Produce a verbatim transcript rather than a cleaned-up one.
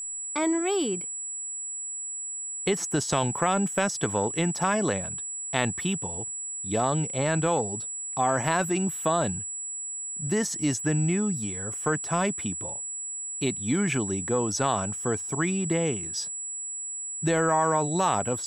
and read. It's the Songkran Festival in Thailand, and people, young and old, are having fun. This is the new year for Thai people. It usually goes on for three days. There are a lot of